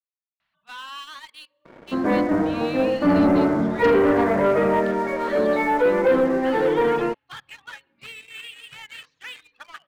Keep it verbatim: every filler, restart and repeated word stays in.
Fucking with me in these streets. Come on.